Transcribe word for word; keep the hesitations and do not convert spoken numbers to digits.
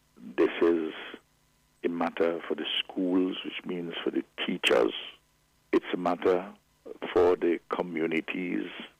this is a matter for the schools, which means for the teachers. It's a matter for the communities